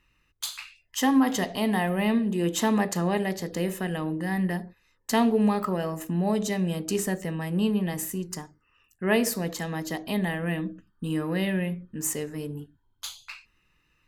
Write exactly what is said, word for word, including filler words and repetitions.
Chama cha N R M ndio chama tawala cha taifa la Uganda tangu mwaka wa elfu moja mia tisa themanini na sita. Rais wa chama cha N R M ni Yoweri Museveni.